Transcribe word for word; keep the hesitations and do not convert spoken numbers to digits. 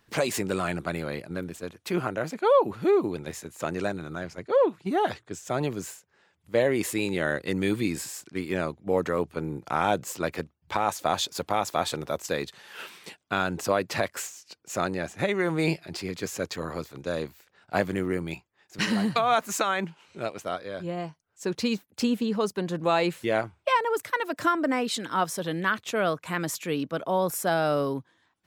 placing the lineup anyway. And then they said, two-hander. I was like, oh, who? And they said, Sonia Lennon. And I was like, oh, yeah, because Sonia was very senior in movies, you know, wardrobe and ads, like had past fashion, surpassed fashion at that stage. And so I text Sonia, hey, roomie. And she had just said to her husband, Dave, I have a new roomie. So we were like, oh, that's a sign. That was that, yeah. Yeah. So t- T V husband and wife. Yeah. Yeah, and it was kind of a combination of sort of natural chemistry, but also